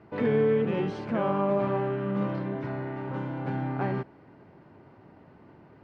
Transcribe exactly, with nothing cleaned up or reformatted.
König kommt.